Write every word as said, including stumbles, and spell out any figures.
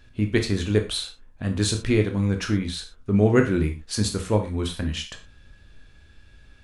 He bit his lips and disappeared among the trees, the more readily since the flogging was finished.